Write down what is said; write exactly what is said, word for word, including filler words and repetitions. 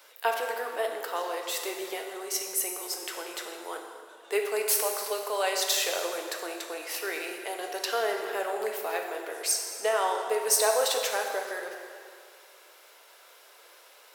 After the group met in college, they began releasing singles in twenty twenty-one. They played Slug's localized show in twenty twenty-three, and at the time had only five members. Now, they've established a track record of